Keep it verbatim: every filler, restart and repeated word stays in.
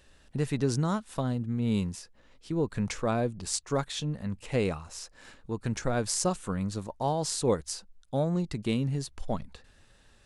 And if he does not find means, he will contrive destruction and chaos, will contrive sufferings of all sorts, only to gain his point.